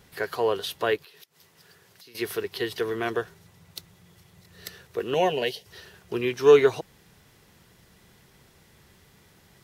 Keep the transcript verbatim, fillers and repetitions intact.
I call it a spike. It's easier for the kids to remember. But normally, when you drill your hole,